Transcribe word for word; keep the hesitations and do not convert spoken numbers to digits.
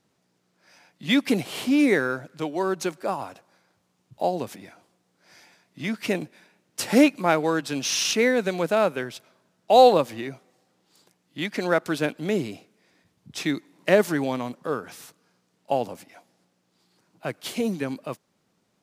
You can hear the words of God, all of you. You can take my words and share them with others, all of you. You can represent me to everyone on earth, all of you. A kingdom of